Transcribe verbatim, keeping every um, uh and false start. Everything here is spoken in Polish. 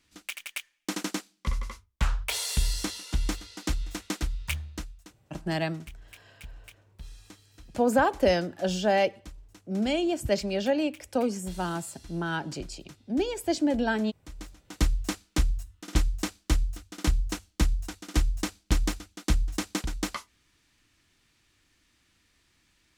Partnerem. Poza tym, że my jesteśmy, jeżeli ktoś z Was ma dzieci, my jesteśmy dla nich